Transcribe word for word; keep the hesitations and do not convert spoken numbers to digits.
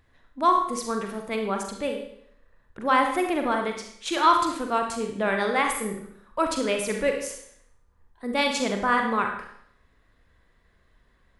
what this wonderful thing was to be. But while thinking about it, she often forgot to learn a lesson or to lace her boots, and then she had a bad mark.